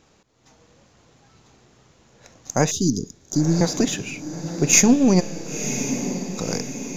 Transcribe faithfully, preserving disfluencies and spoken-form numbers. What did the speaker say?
афина ты меня слышишь почему у меня голос такой